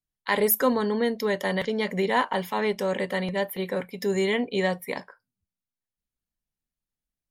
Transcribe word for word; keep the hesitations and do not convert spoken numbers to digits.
Harrizko monumentuetan eginak dira alfabeto horretan idatzirik aurkitu diren idatziak.